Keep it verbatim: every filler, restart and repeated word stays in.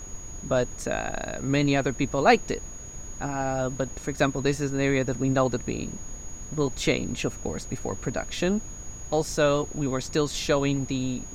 but uh, many other people liked it. Uh, but for example, this is an area that we know that we will change, of course, before production. Also, we were still showing the